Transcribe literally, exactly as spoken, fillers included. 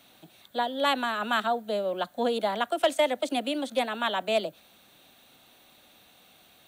La la ma ama hau be la corrida. La coi falsera depois ne bin mos dia na mala bele.